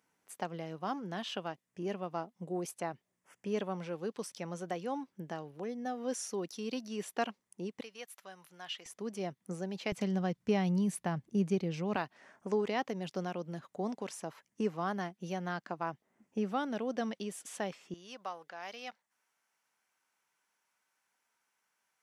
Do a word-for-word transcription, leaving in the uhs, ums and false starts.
Представляю вам нашего первого гостя. В первом же выпуске мы задаем довольно высокий регистр и приветствуем в нашей студии замечательного пианиста и дирижера, лауреата международных конкурсов Ивана Янакова. Иван родом из Софии, Болгарии.